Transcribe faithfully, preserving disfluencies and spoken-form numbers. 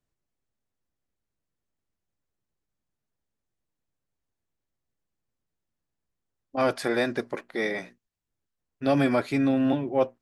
Ah, excelente, porque no me imagino un, mu- ot-